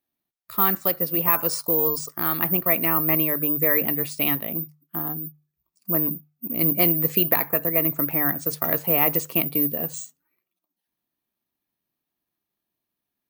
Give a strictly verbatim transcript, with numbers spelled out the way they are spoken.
conflict as we have with schools, um, I think right now many are being very understanding um, when in, in the feedback that they're getting from parents as far as, hey, I just can't do this.